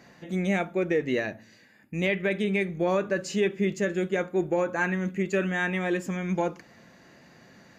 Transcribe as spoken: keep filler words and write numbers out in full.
Banking है आपको दे दिया है। नेट बैंकिंग एक बहुत अच्छी है फीचर, जो कि आपको बहुत आने में फ्यूचर में आने वाले समय में बहुत